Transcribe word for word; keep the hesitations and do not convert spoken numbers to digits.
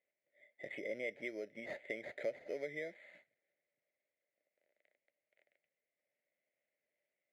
Have you any idea what these things cost over here?